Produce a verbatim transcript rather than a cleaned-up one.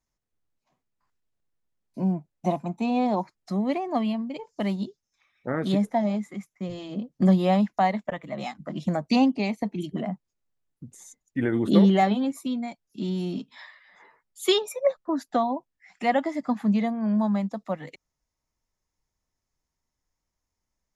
mm, de repente octubre, noviembre, por allí. Ah, Y sí. esta vez este, los llevé a mis padres para que la vean, porque dije, no, tienen que ver esta película. ¿Y les Y gustó? la vi en el cine y sí, sí les gustó. Claro que se confundieron en un momento por